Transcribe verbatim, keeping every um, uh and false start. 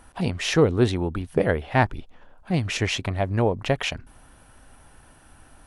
I am sure Lizzie will be very happy. I am sure she can have no objection."